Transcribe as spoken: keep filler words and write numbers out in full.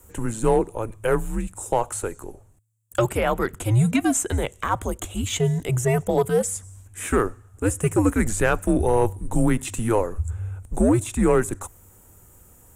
to result on every clock cycle. Okay, Albert, can you give us an application example of this? Sure. Let's take a look at an example of GoHDR. GoHDR is a